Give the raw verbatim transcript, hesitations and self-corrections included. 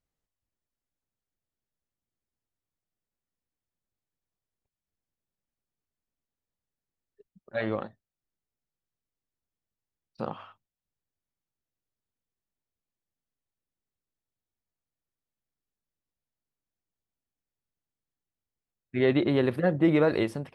ايوه صح. هي دي هي اللي في دهب دي جبال ايه سانت